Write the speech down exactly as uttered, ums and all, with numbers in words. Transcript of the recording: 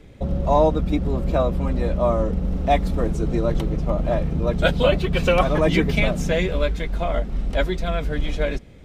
All the people of California are experts at the electric guitar. Uh, electric, electric guitar. Electric you guitar. Can't say electric car. Every time I've heard you try to